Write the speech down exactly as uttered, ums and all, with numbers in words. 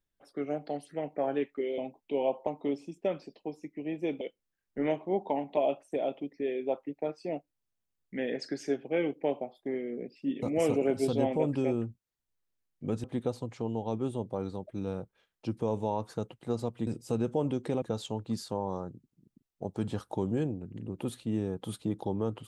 Parce que j'entends souvent parler que tu n'auras pas que le système, c'est trop sécurisé. De- Mais Macro, quand tu as accès à toutes les applications, mais est-ce que c'est vrai ou pas? Parce que si Ça, moi, ça, j'aurais ça besoin dépend d'accès à tout. de bah, des applications tu en auras besoin. Par exemple, euh, tu peux avoir accès à toutes les applications. Ça dépend de quelles applications qui sont, euh, on peut dire, communes. Donc, tout ce qui est, tout ce qui est commun, tout